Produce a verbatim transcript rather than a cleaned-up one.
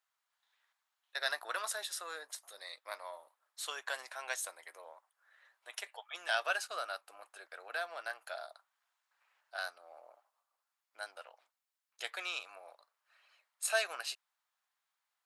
だからなんか俺も最初そういうちょっとね、あのそういう感じに考えてたんだけど、結構みんな暴れそうだなと思ってるから、俺はもうなんかあのなんだろう、逆にもう最後のし